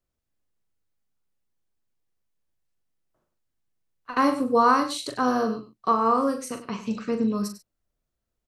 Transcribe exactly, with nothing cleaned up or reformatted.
I've watched um all except I think for the most